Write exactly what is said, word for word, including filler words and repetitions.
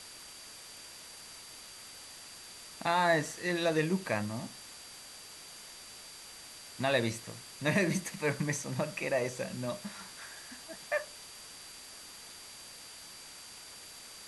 Ah, es, es la de Luca, ¿no? No la he visto. No la he visto, pero me sonó que era esa. No.